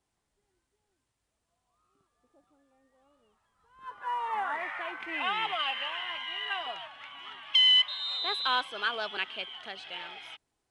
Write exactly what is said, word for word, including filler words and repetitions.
Because some games are over. Safety. Oh my God, get him. That's awesome. I love when I catch touchdowns.